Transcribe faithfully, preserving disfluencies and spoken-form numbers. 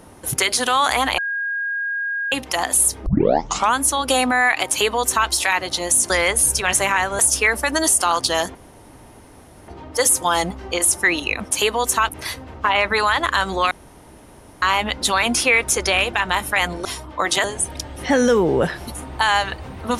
With digital and shaped us. Console gamer, a tabletop strategist. Liz, do you want to say hi, Liz? Here for the nostalgia. This one is for you. Tabletop. Hi, everyone. I'm Laura. I'm joined here today by my friend, or just. Hello. Um,